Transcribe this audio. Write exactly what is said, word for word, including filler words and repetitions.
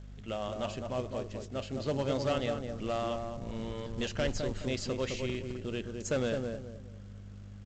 dla naszych małych ojczyzn, naszym zobowiązaniem dla mm, mieszkańców miejscowości, w których chcemy